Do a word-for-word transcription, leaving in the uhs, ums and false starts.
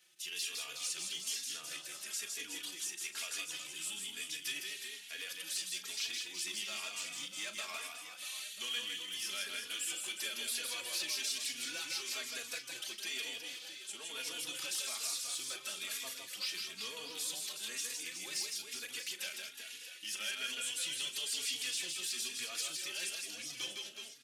Tiré sur l'Arabie Saoudite, l'un a été intercepté, l'autre s'est écrasé dans une zone inhabitée, alerte aussi déclenchée aux Émirats Arabes Unis et à Bahreïn. Dans la nuit, Israël a de son côté annoncé avoir lancé, je cite, une large vague d'attaques contre Téhéran. Selon l'agence de presse Fars, ce matin, les frappes ont touché le nord, le centre, l'est et l'ouest de la capitale. Israël annonce aussi une intensification de ses opérations terrestres au Liban.